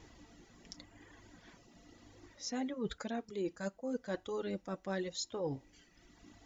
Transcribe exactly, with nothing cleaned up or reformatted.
салют корабли какой которые попали в стол